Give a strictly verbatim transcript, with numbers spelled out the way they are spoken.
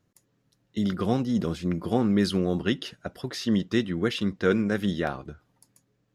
Il grandit dans une grande maison en briques à proximité du Washington Navy Yard.